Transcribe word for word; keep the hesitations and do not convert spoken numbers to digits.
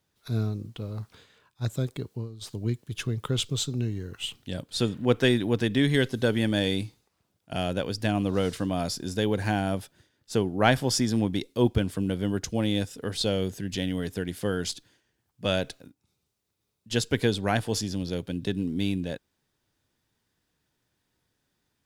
And uh, I think it was the week between Christmas and New Year's. Yeah. So what they what they do here at the W M A uh, that was down the road from us is they would have, so rifle season would be open from November twentieth or so through January thirty-first. But just because rifle season was open didn't mean that